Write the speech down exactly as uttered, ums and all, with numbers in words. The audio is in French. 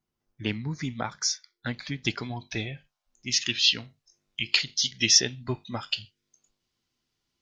Les Movie Marks incluent des commentaires, descriptions et critiques des scènes bookmarkées.